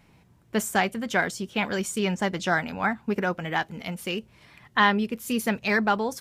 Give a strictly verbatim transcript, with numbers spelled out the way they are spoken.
the sides of the jar, so you can't really see inside the jar anymore. We could open it up and, and see. Um, you could see some air bubbles